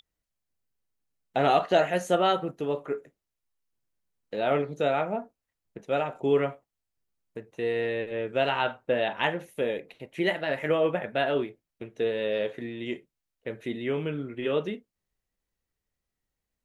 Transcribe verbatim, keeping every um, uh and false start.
انا اكتر حصه بقى كنت بكر الالعاب اللي كنت بلعبها، كنت بلعب كوره. كنت آه، بلعب آه، عارف آه، كانت في لعبه حلوه قوي بحبها قوي. كنت آه، في اليو... كان في اليوم الرياضي.